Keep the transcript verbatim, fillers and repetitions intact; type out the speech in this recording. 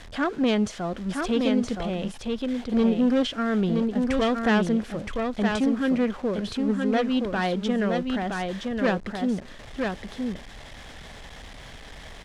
Count Mansfeld was Count taken Mansfeld into pay, taken into and an English army an of twelve thousand foot and two hundred horse was levied by a general press throughout the kingdom. Throughout the kingdom.